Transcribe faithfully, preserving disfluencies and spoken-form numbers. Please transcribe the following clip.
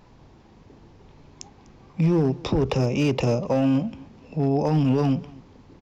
You put it on. 吴恩荣